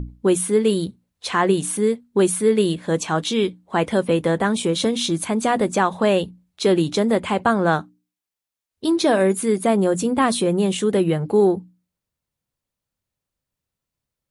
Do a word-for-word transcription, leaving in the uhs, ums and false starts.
卫斯理、查理斯·卫斯理和乔治·怀特菲德当学生时参加的教会，这里真的太棒了。因着儿子在牛津大学念书的缘故，